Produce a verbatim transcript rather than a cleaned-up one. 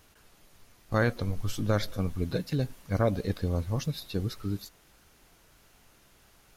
Поэтому государства-наблюдатели рады этой возможности высказать